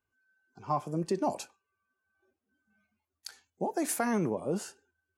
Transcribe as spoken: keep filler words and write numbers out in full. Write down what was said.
and half of them did not. What they found was